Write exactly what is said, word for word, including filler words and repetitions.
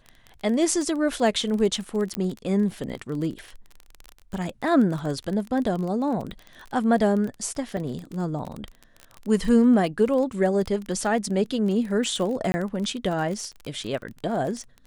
and this is a reflection which affords me infinite relief. But I am the husband of Madame Lalande, of Madame Stephanie Lalande, with whom my good old relative, besides making me her sole heir when she dies, if she ever does,